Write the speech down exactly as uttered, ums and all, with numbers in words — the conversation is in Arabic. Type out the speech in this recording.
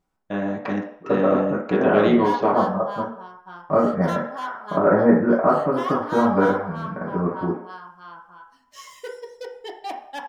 آه كانت آه كانت غريبة وصعبة. اه يعني اه يعني عارفة لسه خسران امبارح من ليفربول.